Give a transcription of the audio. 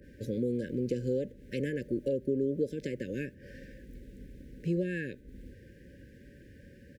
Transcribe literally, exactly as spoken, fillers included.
ของมึงอ่ะมึงจะเฮิร์ตไอ้นั่นอ่ะกูเออกูรู้กูเข้าใจแต่ว่าพี่ว่า